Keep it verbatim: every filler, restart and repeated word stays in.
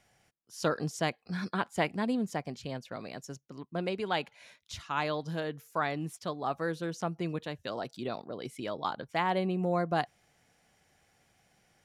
certain sec, not sec, not even second chance romances, but, but maybe like childhood friends to lovers or something, which I feel like you don't really see a lot of that anymore. But